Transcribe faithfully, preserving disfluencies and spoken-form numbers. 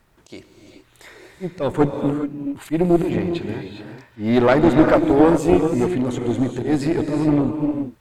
Aqui. Então, foi, o filho muda a gente, né? E lá em dois mil e quatorze, meu filho nasceu em dois mil e treze, eu estava num